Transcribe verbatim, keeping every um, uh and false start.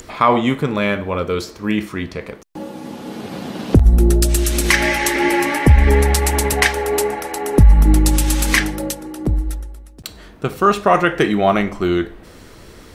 how you can land one of those three free tickets. The first project that you want to include